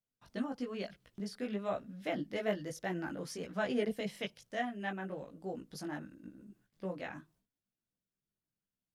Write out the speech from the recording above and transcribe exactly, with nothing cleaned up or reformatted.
Den var till vår hjälp. Det skulle vara väldigt, väldigt spännande att se vad är det för effekter när man då går på sådana här låga